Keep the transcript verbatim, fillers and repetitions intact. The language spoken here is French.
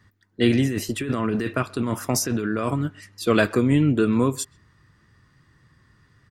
L'église est située dans le département français de l'Orne, sur la commune de Mauves.